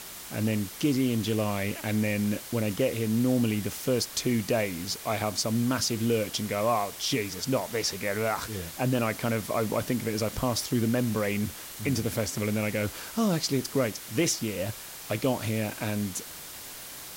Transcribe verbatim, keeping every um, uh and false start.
and then giddy in July, and then when I get here, normally the first two days I have some massive lurch and go, oh Jesus, not this again, yeah. And then I kind of I, I think of it as I pass through the membrane mm. into the festival, and then I go, oh actually it's great. This year I got here and